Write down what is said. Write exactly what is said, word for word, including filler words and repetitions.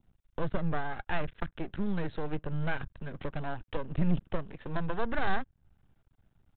Och sen bara, nej fuck it, hon har ju sovit en nap nu klockan arton till nitton liksom. Man bara, vad bra.